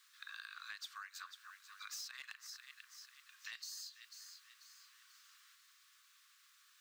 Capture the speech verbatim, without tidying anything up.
Uh, let's, for example, let's say that this